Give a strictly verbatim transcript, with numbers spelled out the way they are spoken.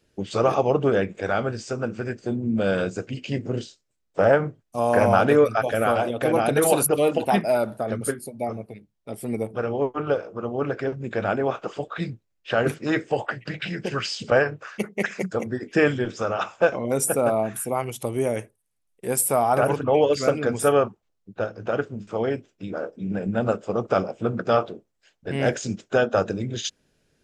وبصراحه برضو يعني كان عامل السنه اللي فاتت فيلم ذا بي كيبرز، فاهم؟ كان اه ده عليه كان كان تحفه، ع- كان يعتبر كان عليه نفس واحده الستايل بتاع فقي. آه، بتاع كان في المسلسل ده عامه، بتاع الفيلم ده. ما انا بقول لك ما انا بقول لك يا ابني، كان عليه واحده فقي، مش عارف ايه فقي بي كيبرز، فاهم؟ كان بيقتلني بصراحه. هو لسه بصراحه مش طبيعي. لسه انت عارف عارف برضه ان مين هو اصلا كمان كان المس... سبب. انت انت عارف من فوائد ان إن انا اتفرجت على الافلام بتاعته، مم. الاكسنت بتاعت بتاعت الانجليش